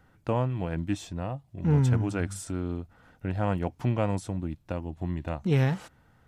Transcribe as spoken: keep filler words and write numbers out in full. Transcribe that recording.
뭐 엠비씨나 뭐 음. 제보자 X를 향한 역풍 가능성도 있다고 봅니다. 예.